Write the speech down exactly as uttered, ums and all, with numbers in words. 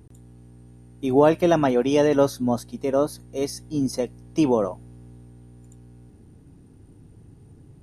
Igual que la mayoría de los mosquiteros, es insectívoro.